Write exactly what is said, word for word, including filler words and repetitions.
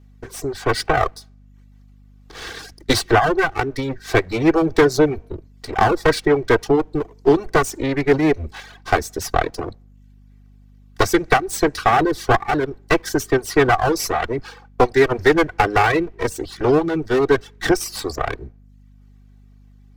versperrt. Ich glaube an die Vergebung der Sünden, die Auferstehung der Toten und das ewige Leben, heißt es weiter. Das sind ganz zentrale, vor allem existenzielle Aussagen, um deren Willen allein es sich lohnen würde, Christ zu sein.